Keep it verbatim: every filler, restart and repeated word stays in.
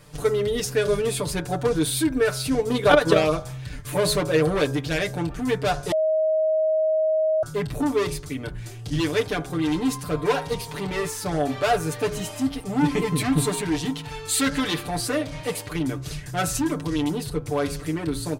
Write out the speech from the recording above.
Le Premier ministre est revenu sur ses propos de submersion migratoire. Ah bah François Bayrou a déclaré qu'on ne pouvait pas éprouve et exprime. Il est vrai qu'un Premier ministre doit exprimer sans base statistique ni études sociologiques ce que les Français expriment. Ainsi, le Premier ministre pourra exprimer le sentiment